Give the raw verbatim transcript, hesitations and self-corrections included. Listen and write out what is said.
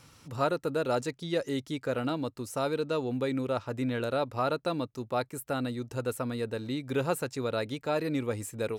ಭಾರತದ ರಾಜಕೀಯ ಏಕೀಕರಣ ಮತ್ತು ಸಾವಿರದ ಒಂಬೈನೂರ ಹದಿನೇಳರ ಭಾರತ ಮತ್ತು ಪಾಕಿಸ್ತಾನ ಯುದ್ಧದ ಸಮಯದಲ್ಲಿ ಗೃಹ ಸಚಿವರಾಗಿ ಕಾರ್ಯನಿರ್ವಹಿಸಿದರು.